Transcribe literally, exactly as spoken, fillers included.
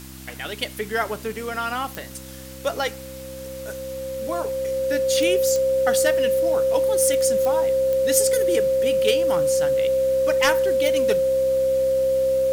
Right now they can't figure out what they're doing on offense. But, like, uh, we're, the Chiefs are seven and four. Oakland's six and five. This is going to be a big game on Sunday. But after getting the